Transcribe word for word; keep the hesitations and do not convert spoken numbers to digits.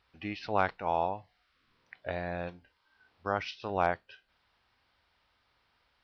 deselect all, and brush select